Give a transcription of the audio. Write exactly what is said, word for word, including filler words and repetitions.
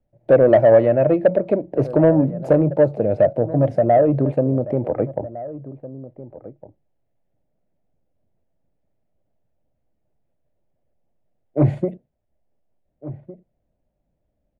Pero la hawaiana es rica porque es como un semi postre, o sea, puedo comer salado y dulce al mismo tiempo, rico.